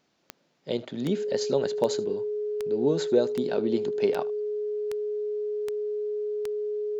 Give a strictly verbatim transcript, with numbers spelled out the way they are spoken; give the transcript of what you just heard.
And to live as long as possible, the world's wealthy are willing to pay up.